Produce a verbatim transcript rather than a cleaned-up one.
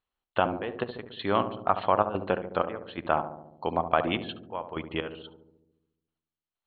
També té seccions a fora del territori occità, com a París o a Poitiers.